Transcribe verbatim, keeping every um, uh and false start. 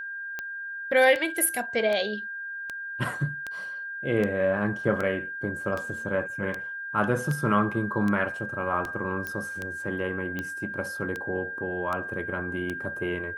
Probabilmente scapperei. E anche io avrei, penso, la stessa reazione. Adesso sono anche in commercio, tra l'altro, non so se, se li hai mai visti presso le Coop o altre grandi catene.